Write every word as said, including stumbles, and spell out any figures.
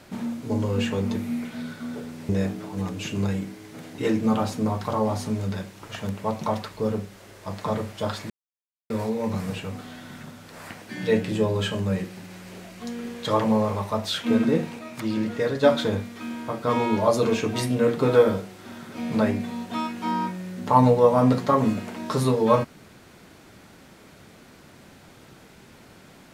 муну ошентип деп анан ушундай элдин арасында аткара аласыңбы деп ошентип аткартып көрүп, аткарып жакшы болуп анан ошо бир эки жолу ошондой чыгармаларга катышып келди. Ийгиликтери жакшы. Пока бул азыр ошо биздин өлкөдө мындай таанылбагандыктан кызыгуу